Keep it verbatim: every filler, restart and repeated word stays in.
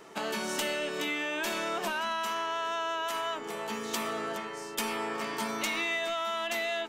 Even if